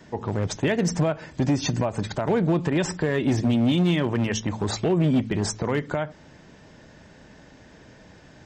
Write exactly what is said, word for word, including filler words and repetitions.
Роковые обстоятельства. две тысячи двадцать второй год. Резкое изменение внешних условий и перестройка